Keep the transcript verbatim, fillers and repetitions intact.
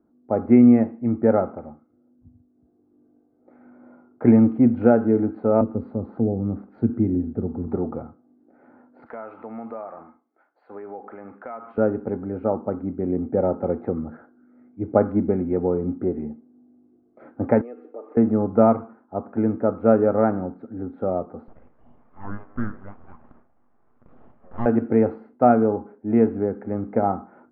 Падение императора. Клинки Джади Люциатоса словно вцепились друг в друга. С каждым ударом своего клинка Джади приближал погибель императора темных и погибель его империи. Наконец, последний удар от клинка Джади ранил Люциатос. Джади приставил лезвие клинка